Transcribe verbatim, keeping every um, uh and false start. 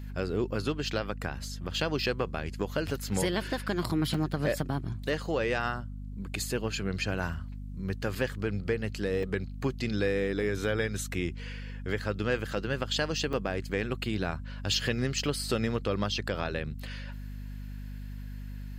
אז הוא, אז הוא בשלב הכעס, ועכשיו הוא יושב בבית ואוכל את עצמו. זה לאו דווקא נכון מה שמות, אבל סבבה. איך הוא היה בכיסא ראש הממשלה, מתווך בין בנט, בין פוטין לזלנסקי, וכדומה וכדומה, ועכשיו הוא יושב בבית ואין לו קהילה, השכנים שלו שונאים אותו על מה שקרה להם.